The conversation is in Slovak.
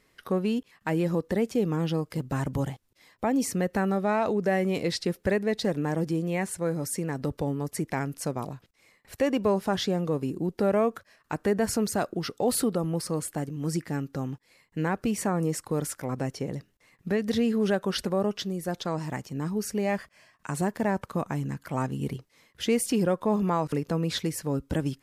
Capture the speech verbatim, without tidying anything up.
a jeho tretej manželke Barbore. Pani Smetanová údajne ešte v predvečer narodenia svojho syna do polnoci tancovala. Vtedy bol fašiangový útorok a teda som sa už osudom musel stať muzikantom, napísal neskôr skladateľ. Bedřich už ako štvoročný začal hrať na husliach a zakrátko aj na klavíri. V šiestich rokoch mal v Litomyšli svoj prvý